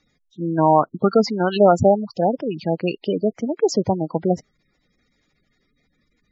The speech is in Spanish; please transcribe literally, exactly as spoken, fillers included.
No, porque si no le vas a demostrar a tu hija que, que ella tiene que ser también complaciente.